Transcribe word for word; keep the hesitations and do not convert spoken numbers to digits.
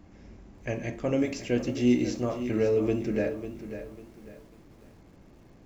and economic strategy is not irrelevant to that